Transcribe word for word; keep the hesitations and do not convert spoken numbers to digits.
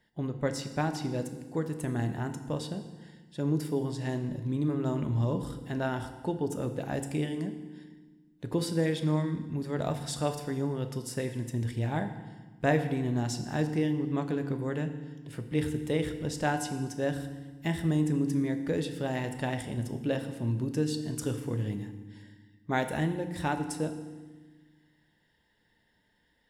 Om de participatiewet op korte termijn aan te passen, zo moet volgens hen het minimumloon omhoog en daaraan gekoppeld ook de uitkeringen. De kostendelersnorm moet worden afgeschaft voor jongeren tot zevenentwintig jaar. Bijverdienen naast een uitkering moet makkelijker worden. De verplichte tegenprestatie moet weg. En gemeenten moeten meer keuzevrijheid krijgen in het opleggen van boetes en terugvorderingen. Maar uiteindelijk gaat het ze